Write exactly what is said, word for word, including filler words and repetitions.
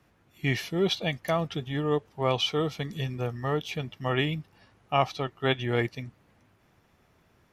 He first encountered Europe while serving in the Merchant Marine after graduating.